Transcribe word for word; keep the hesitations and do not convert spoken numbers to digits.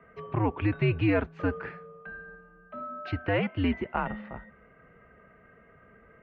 Проклятый герцог. Читает леди Арфа.